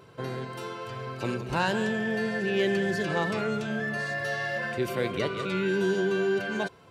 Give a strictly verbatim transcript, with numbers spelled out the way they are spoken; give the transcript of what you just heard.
Companions in arms, to forget you must